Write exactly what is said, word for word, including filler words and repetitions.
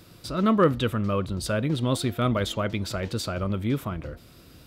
A number of different modes and settings, mostly found by swiping side to side on the viewfinder.